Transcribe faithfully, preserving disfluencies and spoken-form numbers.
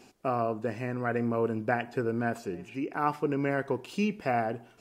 of the handwriting mode and back to the message. The alphanumerical keypad